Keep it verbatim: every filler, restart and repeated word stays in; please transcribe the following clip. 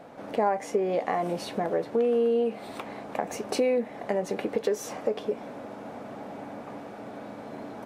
Galaxy and New Super Mario Bros. Wii, Galaxy two, and then some cute pictures. They're cute.